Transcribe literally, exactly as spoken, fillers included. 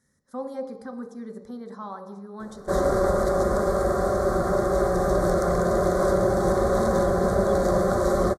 If only I could come with you to the Painted Hall and give you lunch at the ship.